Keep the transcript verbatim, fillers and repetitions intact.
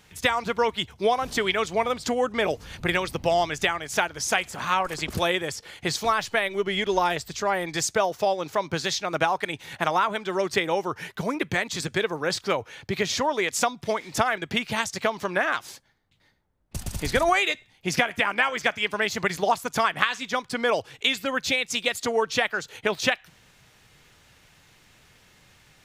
It's down to Brokey, one on two. He knows one of them's toward middle, but he knows the bomb is down inside of the site, so how does he play this? His flashbang will be utilized to try and dispel Fallen from position on the balcony and allow him to rotate over. Going to bench is a bit of a risk, though, because surely at some point in time, the peak has to come from N A F. He's going to wait it. He's got it down. Now he's got the information, but he's lost the time. Has he jumped to middle? Is there a chance he gets toward Checkers? He'll check